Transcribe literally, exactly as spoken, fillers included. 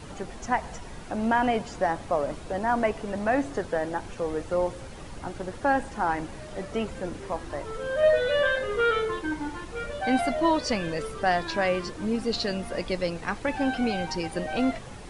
to protect and manage their forests. They're now making the most of their natural resource and for the first time a decent profit. In supporting this fair trade, musicians are giving African communities an income